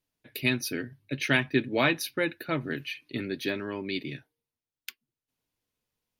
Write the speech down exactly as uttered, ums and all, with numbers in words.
Cancer attracted widespread coverage in the general media.